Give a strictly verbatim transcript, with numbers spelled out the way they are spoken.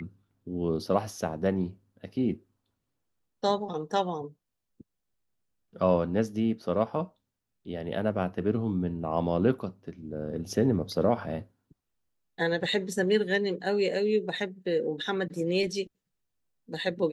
وصلاح السعدني أكيد. طبعًا، طبعًا. آه، الناس دي بصراحة يعني أنا باعتبرهم من عمالقة ال السينما بصراحة يعني. أنا باحب سمير غانم أوي، أوي، وباحب ومحمد هنيدي، باحبه